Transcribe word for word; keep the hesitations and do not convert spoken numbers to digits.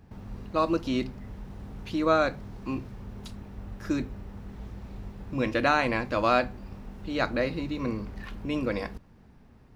รอบเมื่อกี้พี่ว่าคือเหมือนจะได้นะแต่ว่าพี่อยากได้ที่ที่มันนิ่งกว่านี้